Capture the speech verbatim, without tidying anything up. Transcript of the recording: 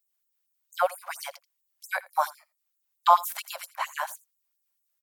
Totally worth it. Part one. Off the Given Path.